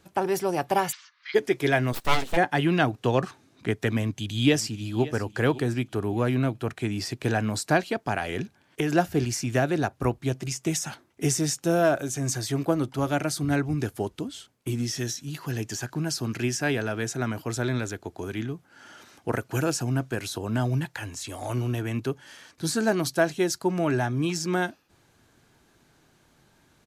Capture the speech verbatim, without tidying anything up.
tal vez lo de atrás. Fíjate que la nostalgia, hay un autor que te mentiría si digo, pero creo que es Víctor Hugo, hay un autor que dice que la nostalgia para él es la felicidad de la propia tristeza. Es esta sensación cuando tú agarras un álbum de fotos y dices, híjole, y te saca una sonrisa y a la vez a lo mejor salen las de cocodrilo. O recuerdas a una persona, una canción, un evento. Entonces la nostalgia es como la misma